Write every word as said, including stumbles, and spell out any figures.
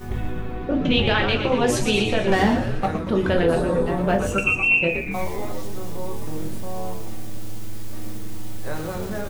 उतनी गाने को बस फील करना है, ठुमका लगा करना है बस।